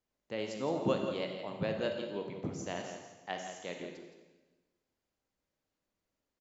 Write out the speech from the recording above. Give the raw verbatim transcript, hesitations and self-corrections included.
There is no word yet on whether it will be processed as scheduled.